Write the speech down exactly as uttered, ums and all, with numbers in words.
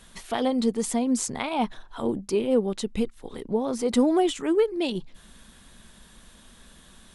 fell into the same snare. Oh dear, what a pitfall it was. It almost ruined me.